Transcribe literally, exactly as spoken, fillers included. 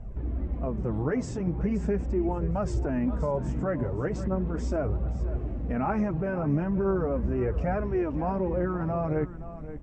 of the racing P fifty-one Mustang called Strega, race number seven. And I have been a member of the Academy of Model Aeronautics